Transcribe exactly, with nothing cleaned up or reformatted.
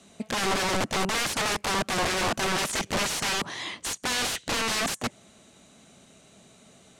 klamrujeme ten bluesový tón, tam věci, které jsou spíš pro nás tak